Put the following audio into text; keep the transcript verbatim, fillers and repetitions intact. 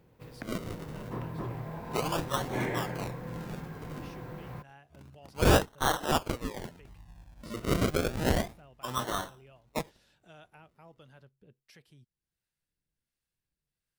Albon had a, a tricky